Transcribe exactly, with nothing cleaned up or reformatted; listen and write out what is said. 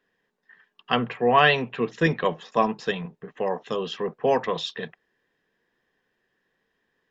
I'm trying to think of something before those reporters get